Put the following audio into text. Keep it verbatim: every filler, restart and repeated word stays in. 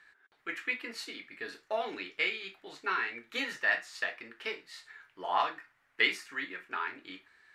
which we can see because only a equals nine gives that second case. Log base three of nine equals